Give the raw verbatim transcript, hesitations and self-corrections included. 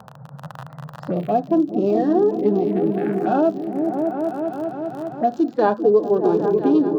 So if I come here and I come back up, that's exactly what we're going to see.